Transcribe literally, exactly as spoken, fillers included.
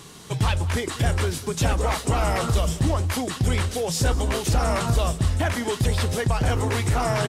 A pipe of big peppers, but y'all rock rhymes. Uh, one, two, three, four, several times. Uh, heavy rotation played by every kind.